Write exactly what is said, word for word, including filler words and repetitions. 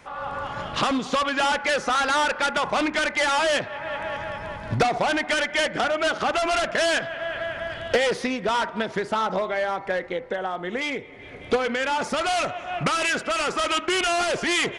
हम सब जाके सालार का दफन करके आए, दफन करके घर में कदम रखे, एसी घाट में फिसाद हो गया कह के तेला मिली तो मेरा सदर बैरिस्टर असदुद्दीन ओवैसी